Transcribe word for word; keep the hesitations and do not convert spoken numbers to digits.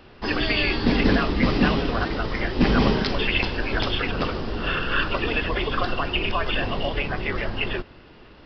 What this is, we're able to classify eighty-five percent of all game bacteria into